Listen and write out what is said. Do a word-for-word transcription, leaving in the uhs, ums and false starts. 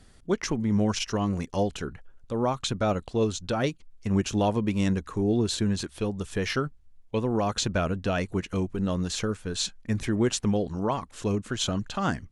Which will be more strongly altered, the rocks about a closed dike, in which lava began to cool as soon as it filled the fissure, or the rocks about a dike which opened on the surface and through which the molten rock flowed for some time,